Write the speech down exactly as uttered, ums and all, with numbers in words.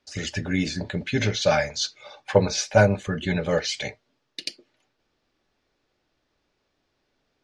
Master's degrees in computer science from Stanford University.